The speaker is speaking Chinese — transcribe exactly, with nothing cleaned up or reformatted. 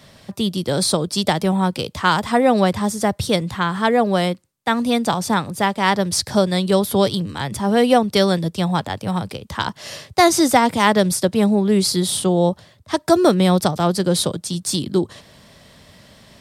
弟弟的手机打电话给他，他认为他是在骗他，他认为当天早上 Zach Adams 可能有所隐瞒，才会用 Dylan 的电话打电话给他。但是 Zach Adams 的辩护律师说，他根本没有找到这个手机记录。